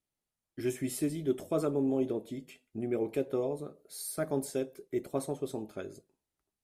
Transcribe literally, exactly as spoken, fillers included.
Je suis saisi de trois amendements identiques, numéros quatorze, cinquante-sept et trois cent soixante-treize.